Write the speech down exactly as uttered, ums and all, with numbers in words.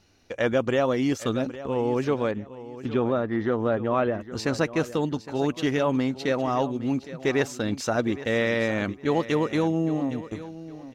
É Gabriel, é isso, é né? Gabriel, é Ô, isso, Giovanni. Ô, Giovanni, Giovanni, olha, essa questão do coach realmente é um algo muito interessante, sabe? É, eu, eu, eu, eu